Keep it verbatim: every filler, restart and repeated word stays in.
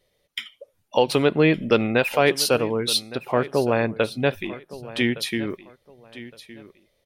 Ultimately, the Nephite settlers depart the land of Nephi due to